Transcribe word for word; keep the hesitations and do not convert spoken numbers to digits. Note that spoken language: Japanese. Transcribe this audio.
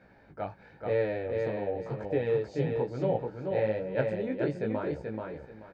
が、えー、その確定申告の、えー、やつに言うとせんまんえん。